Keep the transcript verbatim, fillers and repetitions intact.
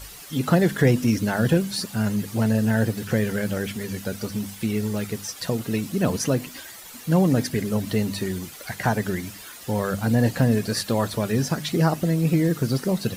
you kind of create these narratives, and when a narrative is created around Irish music that doesn't feel like it's totally, you know, it's like no one likes being lumped into a category, or and then it kind of distorts what is actually happening here, because there's lots of